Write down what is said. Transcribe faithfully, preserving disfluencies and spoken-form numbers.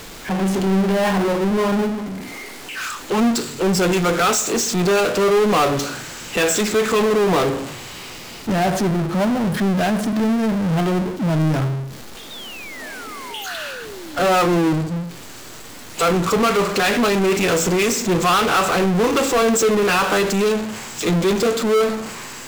Hallo Selinde, hallo Roman. Und unser lieber Gast ist wieder der Roman. Herzlich willkommen, Roman. Ja, herzlich willkommen und vielen Dank, Selinde. Hallo Maria. Ähm, dann kommen wir doch gleich mal in medias res. Wir waren auf einem wundervollen Seminar bei dir in Winterthur